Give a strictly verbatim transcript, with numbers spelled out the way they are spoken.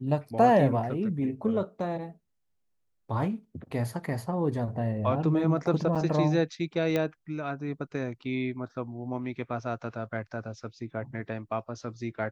लगता बहुत है ही मतलब भाई, तकलीफ बिल्कुल है। लगता है भाई। कैसा कैसा हो जाता है और यार, तुम्हें मैं मतलब खुद सबसे मान रहा चीजें हूँ। अच्छी क्या याद आती है पता है? कि मतलब वो मम्मी के पास आता था, बैठता था सब्जी काटने टाइम, पापा सब्जी काट